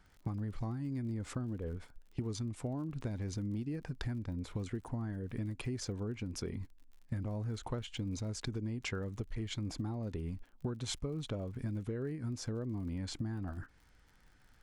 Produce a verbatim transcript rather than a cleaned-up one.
On replying in the affirmative, he was informed that his immediate attendance was required in a case of urgency, and all his questions as to the nature of the patient's malady were disposed of in a very unceremonious manner.